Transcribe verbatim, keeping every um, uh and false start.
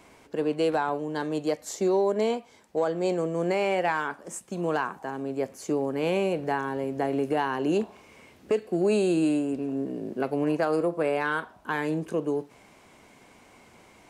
Prevedeva una mediazione, o almeno non era stimolata la mediazione dai, dai legali, per cui la Comunità Europea ha introdotto